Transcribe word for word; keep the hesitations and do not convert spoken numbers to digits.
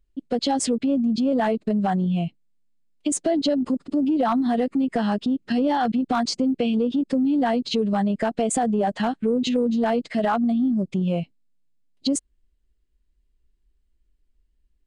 पचास रुपये दीजिए, लाइट बनवानी है। इस पर जब भुक्तभोगी राम हरक ने कहा कि भैया अभी पाँच दिन पहले ही तुम्हें लाइट जुड़वाने का पैसा दिया था, रोज रोज लाइट खराब नहीं होती है। जिस